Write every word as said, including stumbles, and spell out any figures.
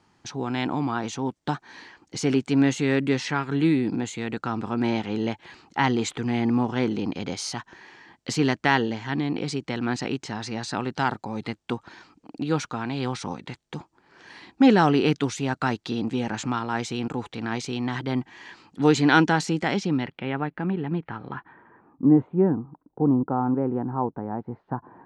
huoneen omaisuutta, selitti Monsieur de Charlus Monsieur de Cambromerelle ällistyneen Morellin edessä, sillä tälle hänen esitelmänsä itse asiassa oli tarkoitettu, joskaan ei osoitettu. Meillä oli etusia kaikkiin vierasmaalaisiin ruhtinaisiin nähden. Voisin antaa siitä esimerkkejä vaikka millä mitalla. Monsieur, kuninkaan veljen hautajaisissa,